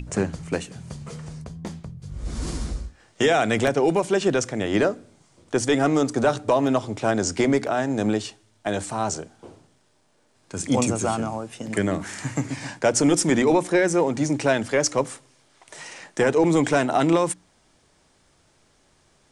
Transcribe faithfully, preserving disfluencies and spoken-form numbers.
Fläche. Ja, eine glatte Oberfläche, das kann ja jeder. Deswegen haben wir uns gedacht, bauen wir noch ein kleines Gimmick ein, nämlich eine Phase. Das i-Tüpfelchen. Unser Sahnehäufchen. Genau. Dazu nutzen wir die Oberfräse und diesen kleinen Fräskopf. Der hat oben so einen kleinen Anlauf.